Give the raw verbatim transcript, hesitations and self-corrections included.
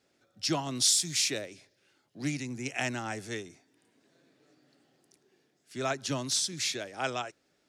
John Suchet reading the N I V. If you like John Suchet, I like